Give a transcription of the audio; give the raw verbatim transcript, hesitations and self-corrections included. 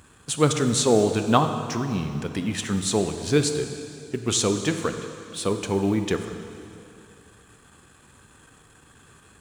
This Western soul did not dream that the Eastern soul existed. It was so different, so totally different.